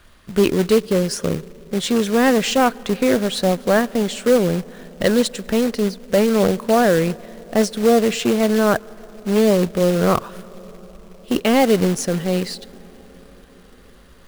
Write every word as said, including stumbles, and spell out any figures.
beat ridiculously, and she was rather shocked to hear herself laughing shrilly at Mister Panton's banal inquiry as to whether she had not nearly blown off. He added in some haste,